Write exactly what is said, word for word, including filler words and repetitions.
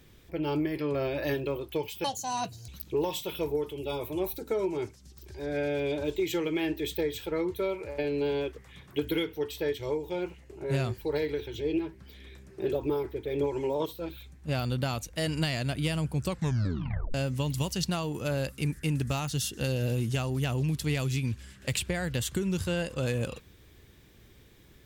naar middelen en dat het toch steeds lastiger wordt om daar vanaf te komen. Uh, het isolement is steeds groter en uh, de druk wordt steeds hoger uh, ja. voor hele gezinnen. En dat maakt het enorm lastig. Ja, inderdaad. En nou ja, nou, jij nam contact met me. Uh, want wat is nou uh, in, in de basis uh, jouw, ja, hoe moeten we jou zien? Expert, deskundige? Uh,